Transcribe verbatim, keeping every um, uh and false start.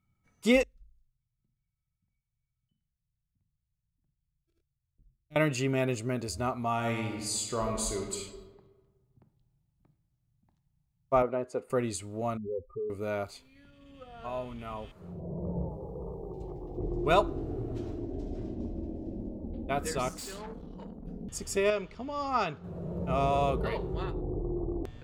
Get energy management is not my strong suit. Five Nights at Freddy's one will prove that. Oh no. Well, that There's sucks. six A M Come on. Oh great. Oh, wow.